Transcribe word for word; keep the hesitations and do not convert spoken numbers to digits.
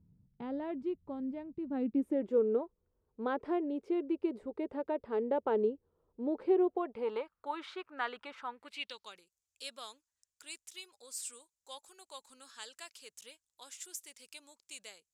Allergic কনজাংটিভাইটিসের জন্য মাথার নিচের দিকে ঝুঁকে থাকা ঠান্ডা পানি মুখের ওপর ঢেলে কৈশিক নালীকে সংকুচিত করে এবং কৃত্রিম অশ্রু কখনো কখনো হালকা ক্ষেত্রে অস্বস্তি থেকে মুক্তি দেয়।